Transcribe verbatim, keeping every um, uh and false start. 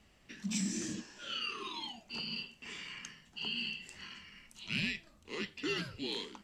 I can't fly.